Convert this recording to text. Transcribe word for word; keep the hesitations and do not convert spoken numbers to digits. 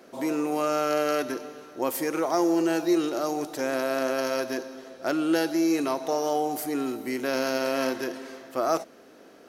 بالواد وفرعون ذي الأوتاد الذين طغوا في البلاد فأخذوا